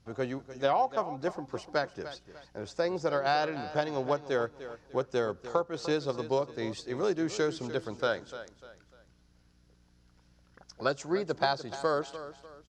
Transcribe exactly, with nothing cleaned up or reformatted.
because you, they all come from different perspectives. And there's things that are added, and depending on what their, what their purpose is of the book, they, they really do show some different things. Let's read the passage first.